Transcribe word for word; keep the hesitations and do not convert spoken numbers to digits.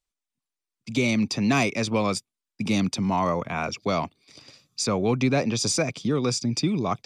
the game tonight as well as the game tomorrow as well. So we'll do that in just a sec. You're listening to Locked